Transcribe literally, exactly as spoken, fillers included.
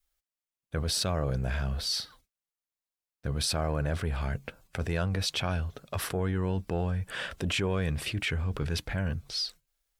There was sorrow in the house. There was sorrow in every heart for the youngest child, a four-year-old boy, the joy and future hope of his parents.